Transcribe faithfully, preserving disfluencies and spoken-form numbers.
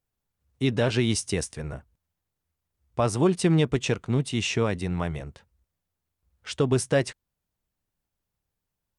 И даже естественно. Позвольте мне подчеркнуть еще один момент. Чтобы стать